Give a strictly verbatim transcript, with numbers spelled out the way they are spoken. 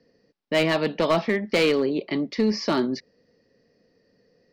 They have a daughter, Daly, and two sons.